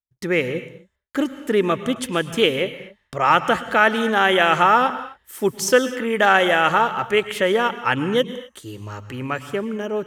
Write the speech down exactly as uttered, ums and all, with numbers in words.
द्वे कृत्रिम-पिच् मध्ये प्रातःकालीनायाः फुट्सल् क्रीडायाः अपेक्षया अन्यत् किमपि मह्यं न रोचते।